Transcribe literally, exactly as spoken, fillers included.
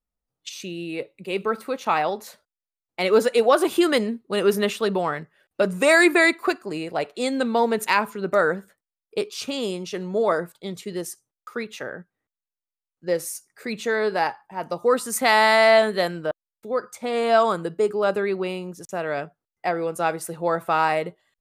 she gave birth to a child, and it was it was a human when it was initially born, but very, very quickly, like in the moments after the birth, it changed and morphed into this creature. This creature that had the horse's head and the forked tail and the big leathery wings, et cetera. Everyone's obviously horrified.